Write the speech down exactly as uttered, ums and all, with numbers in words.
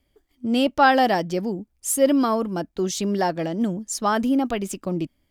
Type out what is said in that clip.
ನೇಪಾಳ ರಾಜ್ಯವು ಸಿರ್ಮೌರ್ ಮತ್ತು ಶಿಮ್ಲಾಗಳನ್ನು ಸ್ವಾಧೀನಪಡಿಸಿಕೊಂಡಿತು.